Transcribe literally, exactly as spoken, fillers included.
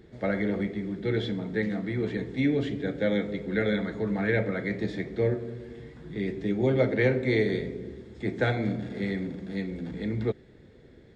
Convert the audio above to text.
para que los viticultores se mantengan vivos y activos y tratar de articular de la mejor manera para que este sector este, vuelva a creer que, que están en, en, en un proceso.